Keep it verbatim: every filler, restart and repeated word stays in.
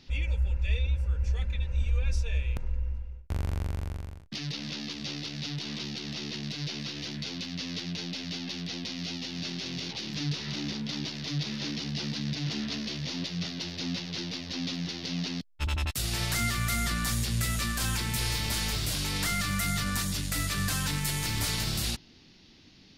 Beautiful day for trucking in the U S A.